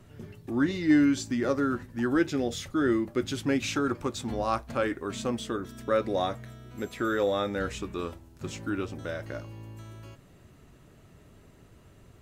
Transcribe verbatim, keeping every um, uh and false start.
reuse the other, the original screw, but just make sure to put some Loctite or some sort of thread lock material on there so the, the screw doesn't back out.